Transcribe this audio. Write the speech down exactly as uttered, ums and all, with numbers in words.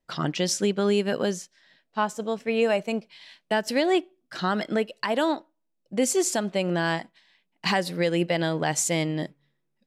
consciously believe it was possible for you. I think that's really common. Like, I don't, this is something that has really been a lesson